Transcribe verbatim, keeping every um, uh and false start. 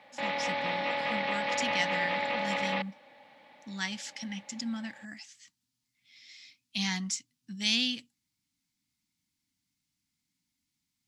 for people who work together, living life connected to Mother Earth. And they